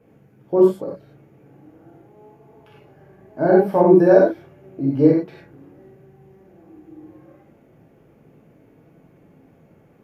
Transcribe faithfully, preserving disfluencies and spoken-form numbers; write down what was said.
whole square, and from there we get